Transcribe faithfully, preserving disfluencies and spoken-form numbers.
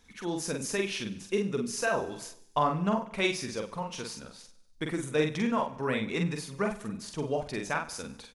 Actual sensations in themselves are not cases of consciousness, because they do not bring in this reference to what is absent.